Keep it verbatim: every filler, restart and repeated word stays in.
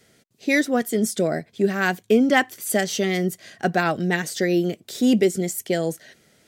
Here's what's in store. You have in-depth sessions about mastering key business skills,